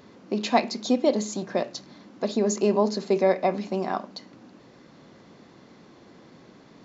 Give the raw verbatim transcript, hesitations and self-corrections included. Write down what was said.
They tried to keep it a secret, but he was able to figure everything out.